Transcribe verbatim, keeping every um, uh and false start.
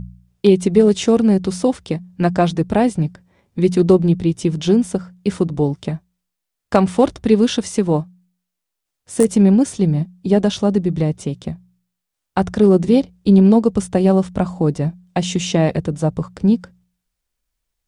И эти бело-черные тусовки на каждый праздник, ведь удобнее прийти в джинсах и футболке. Комфорт превыше всего. С этими мыслями я дошла до библиотеки. Открыла дверь и немного постояла в проходе, ощущая этот запах книг.